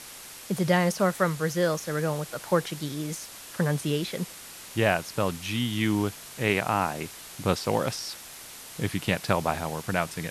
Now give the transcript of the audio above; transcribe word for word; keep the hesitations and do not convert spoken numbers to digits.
It's a dinosaur from Brazil, so we're going with the Portuguese pronunciation. Yeah, it's spelled G U A I, Basaurus, if you can't tell by how we're pronouncing it.